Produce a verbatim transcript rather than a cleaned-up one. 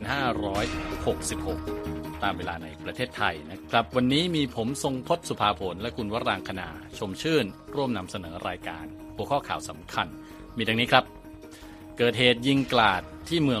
ห้าร้อยหกสิบหกตามเวลาในประเทศไทยนะครับวันนี้มีผมทรงพจน์สุภาผลและคุณวรางคณาชมชื่นร่วมนำเสนอรายการหัวข้อข่าวสำคัญมีดังนี้ครับเกิดเหตุยิงกราดที่เมือง